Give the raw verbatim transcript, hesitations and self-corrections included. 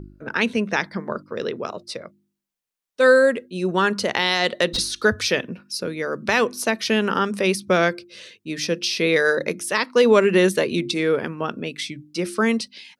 And I think that can work really well too. Third, you want to add a description. So your About section on Facebook, you should share exactly what it is that you do and what makes you different